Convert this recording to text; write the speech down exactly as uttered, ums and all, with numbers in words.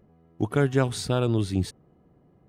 O cardeal Sara nos ensina